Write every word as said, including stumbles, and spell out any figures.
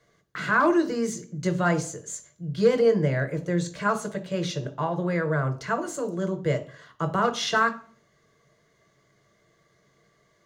How do these devices get in there if there's calcification all the way around? Tell us a little bit about shock